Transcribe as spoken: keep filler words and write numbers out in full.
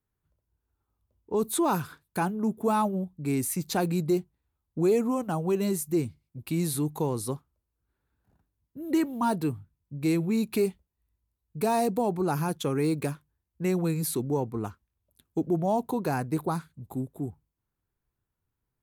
Otu a ka nnukwu anwụ ga-esi chagide wee ruo na Wenesde nke izuụka ọzọ. Ndị mmadụ ga-enwe ike gaa ebe ọbụla ha chọrọ ịga n'enweghị nsogbu ọbụla. Okpomọkụ ga-adịkwa nke ukwuu.